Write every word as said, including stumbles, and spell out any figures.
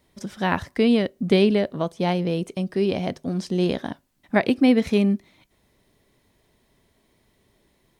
de vraag: kun je delen wat jij weet en kun je het ons leren? Waar ik mee begin